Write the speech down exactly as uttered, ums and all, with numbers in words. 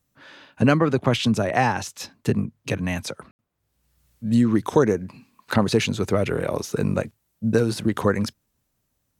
A number of the questions I asked didn't get an answer. You recorded conversations with Roger Ailes, and like those recordings,